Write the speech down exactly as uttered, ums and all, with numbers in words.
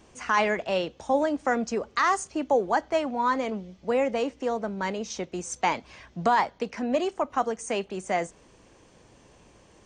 hired a polling firm to ask people what they want and where they feel the money should be spent. But the Committee for Public Safety says